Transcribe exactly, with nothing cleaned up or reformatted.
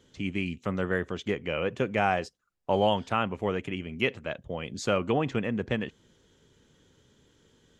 T V from their very first get-go. It took guys a long time before they could even get to that point. And so going to an independent